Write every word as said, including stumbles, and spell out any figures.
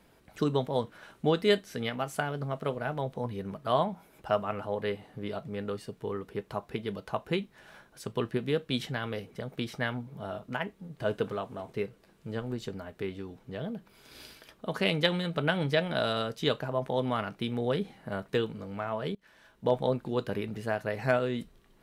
chui bông phồn mỗi tiết sự nhận bắt xa với thông qua program bông phồn hiện mặt đó thờ bạn là hồ đây vì ở miền đôi support hiệp topic và topic support hiệp viết pi nam này chẳng pi nam đánh thời từ block đầu tiên chẳng vi chuẩn này pe du nhớ này ok chẳng miền phần năng chẳng chỉ ở cả bông phồn mà là tim muối từ bằng màu ấy bông phồn cua thể hiện visa này hơi